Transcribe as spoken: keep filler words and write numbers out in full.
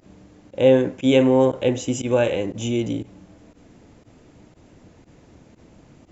P M O M C C Y and G A D